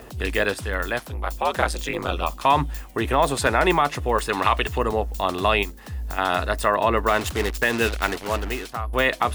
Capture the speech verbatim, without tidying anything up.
you'll get us there, leftwingbackpodcast at gmail dot com, where you can also send any match reports in. We're happy to put them up online. Uh, that's our olive branch being extended, and if you want to meet us halfway,